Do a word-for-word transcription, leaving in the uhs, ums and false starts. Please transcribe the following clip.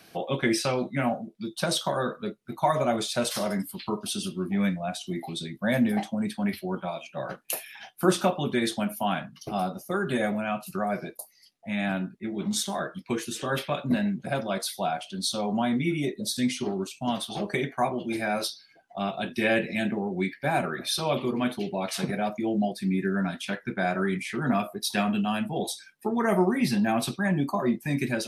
Well, okay, so, you know, the test car, the, the car that I was test driving for purposes of reviewing last week was a brand new twenty twenty-four Dodge Dart. First couple of days went fine. Uh, the third day I went out to drive it and it wouldn't start. You push the start button and the headlights flashed. And so my immediate instinctual response was, okay, it probably has uh, a dead and or weak battery. So I go to my toolbox, I get out the old multimeter and I check the battery, and sure enough, it's down to nine volts. For whatever reason, now it's a brand new car. You'd think it has